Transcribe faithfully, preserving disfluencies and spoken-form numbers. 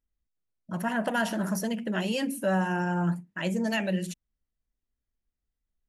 آه، فاحنا طبعا عشان اخصائيين اجتماعيين فعايزين نعمل